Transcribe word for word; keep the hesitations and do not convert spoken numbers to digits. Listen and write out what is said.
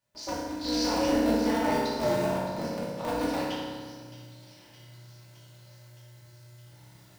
Ça, ça peut bien être euh, artefact.